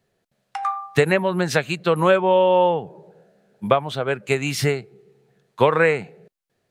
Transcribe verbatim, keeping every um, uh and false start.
Tenemos mensajito nuevo. Vamos a ver qué dice. Corre.